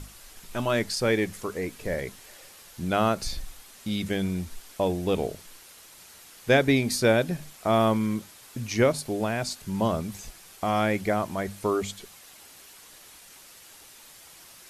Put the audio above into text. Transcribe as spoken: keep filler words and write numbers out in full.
Am I excited for eight K? Not even a little. That being said, um, just last month, I got my first